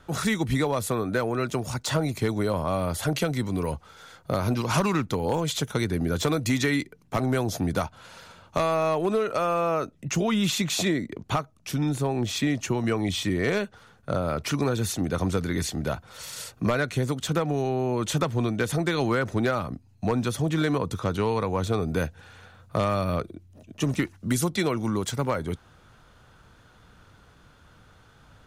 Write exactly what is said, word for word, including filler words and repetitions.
흐리고 비가 왔었는데 오늘 좀 화창히 개고요. 아, 상쾌한 기분으로 아, 한 주 하루를 또 시작하게 됩니다. 저는 디제이 박명수입니다. 아, 오늘 아, 조이식 씨, 박준성 씨, 조명희 씨 아, 출근하셨습니다. 감사드리겠습니다. 만약 계속 쳐다보, 쳐다보는데 상대가 왜 보냐, 먼저 성질내면 어떡하죠? 라고 하셨는데 아, 좀 이렇게 미소 띈 얼굴로 쳐다봐야죠.